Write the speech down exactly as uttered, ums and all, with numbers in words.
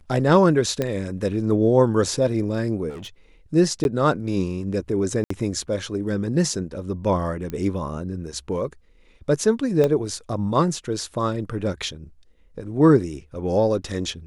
I now understand that in the warm Rossetti language, this did not mean that there was anything specially reminiscent of the Bard of Avon in this book, but simply that it was a monstrous fine production and worthy of all attention.